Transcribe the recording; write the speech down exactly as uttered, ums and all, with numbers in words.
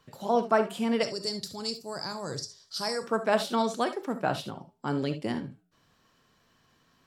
Qualified candidate within twenty-four hours. Hire professionals like a professional on LinkedIn.